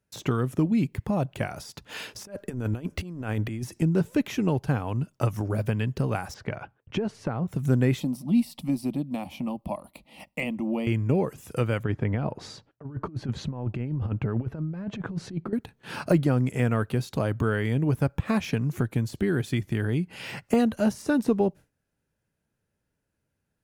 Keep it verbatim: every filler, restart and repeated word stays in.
Monster of the Week podcast, set in the nineteen nineties in the fictional town of Revenant, Alaska, just south of the nation's least visited national park, and way north of everything else. A reclusive small game hunter with a magical secret, a young anarchist librarian with a passion for conspiracy theory, and a sensible